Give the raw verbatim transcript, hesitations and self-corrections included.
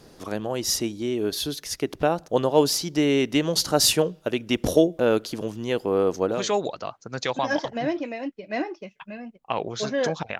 Vraiment essayer euh, ce skatepark. On aura aussi des démonstrations avec des pros euh, qui vont venir, euh, 会 voilà. 说我的，咱能交换吗？没问题，没问题，没问题，没问题。啊，我是我是中海洋。